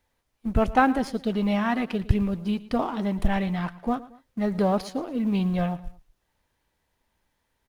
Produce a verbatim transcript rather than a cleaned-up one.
Importante sottolineare che il primo dito ad entrare in acqua, nel dorso, è il mignolo.